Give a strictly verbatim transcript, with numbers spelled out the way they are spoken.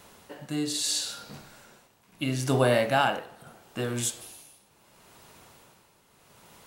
This is the way I got it. There's